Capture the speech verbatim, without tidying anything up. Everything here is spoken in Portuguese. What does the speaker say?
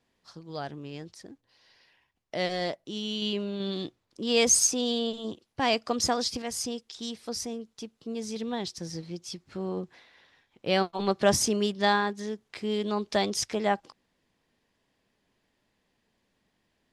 regularmente. Uh, e, e é assim, pá, é como se elas estivessem aqui e fossem tipo minhas irmãs, estás a ver? Tipo, é uma proximidade que não tenho, se calhar,